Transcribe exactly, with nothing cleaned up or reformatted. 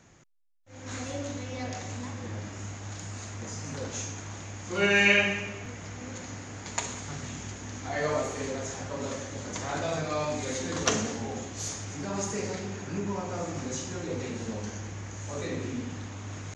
둘. 아, 이거 봤을 때 내가 잘한다고 생각하면 네가 실력이 없고, 네가 봤을 때 자기 맞는 것 같다고 네가 실력이 없게 있어. 어때 느낌이?